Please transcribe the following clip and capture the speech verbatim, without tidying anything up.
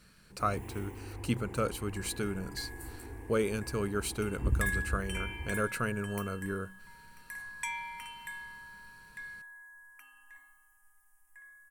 type to keep in touch with your students. Wait until your student becomes a trainer and they're training one of your